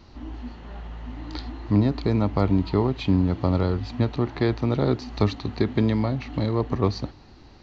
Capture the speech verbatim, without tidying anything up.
мне твои напарники очень мне понравились мне только это нравится то что ты понимаешь мои вопросы